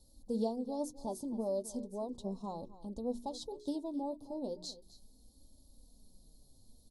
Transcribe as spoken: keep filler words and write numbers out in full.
The young girl's pleasant words had warmed her heart, and the refreshment gave her more courage.